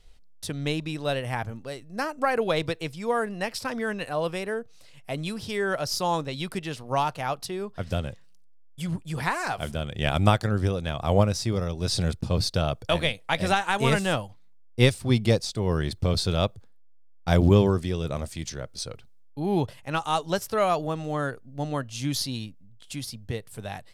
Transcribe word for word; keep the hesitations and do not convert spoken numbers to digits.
to maybe let it happen. But not right away, but if you are, next time you're in an elevator and you hear a song that you could just rock out to. I've done it. You you have? I've done it, yeah. I'm not going to reveal it now. I want to see what our listeners post up. Okay, because I, I want to know. If we get stories posted up, I will reveal it on a future episode. Ooh, and I'll, I'll, let's throw out one more one more juicy juicy bit for that.